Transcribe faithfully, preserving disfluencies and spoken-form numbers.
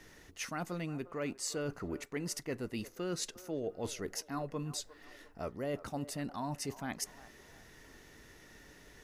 Travelling the Great Circle, which brings together the first four Osrix albums, uh, rare content, artifacts.